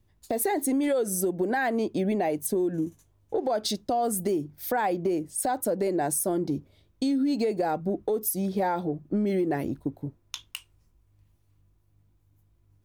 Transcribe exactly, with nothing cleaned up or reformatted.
Pesentị mmiri ozuzo bụ naanị iri na itoolu. Ụbọchị Tọzdee, Fraịde, Satọde na Sọnde, ihu igwe ga-abụ otu ihe ahụ, mmiri na ikuku.